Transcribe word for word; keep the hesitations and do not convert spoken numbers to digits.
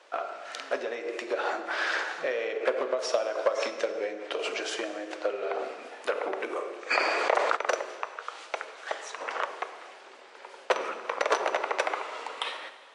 la dialettica, eh, per poi passare a qualche intervento successivamente dal, dal pubblico.